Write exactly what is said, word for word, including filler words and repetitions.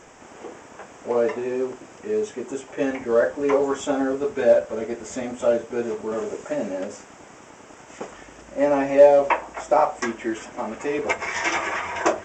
what I do is get this pin directly over center of the bit, but I get the same size bit as wherever the pin is. And I have stop features on the table.